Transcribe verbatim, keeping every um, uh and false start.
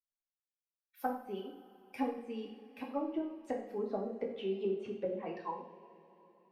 發展、購置及安裝政府所用的主要設備系統